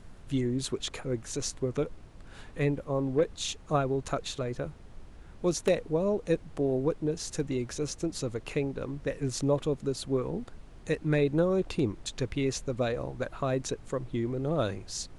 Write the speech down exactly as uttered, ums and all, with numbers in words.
views which coexist with it, and on which I will touch later, was that while it bore witness to the existence of a kingdom that is not of this world, it made no attempt to pierce the veil that hides it from human eyes.